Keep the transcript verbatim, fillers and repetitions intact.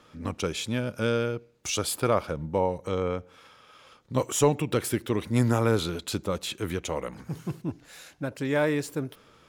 jednocześnie e, przestrachem, bo e, no, są tu teksty, których nie należy czytać wieczorem. Znaczy ja jestem